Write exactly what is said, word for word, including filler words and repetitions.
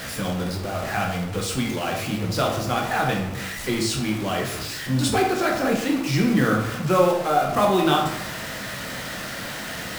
film that is about having the sweet life. He himself is not having a sweet life, despite the fact that I think Junior, though uh, probably not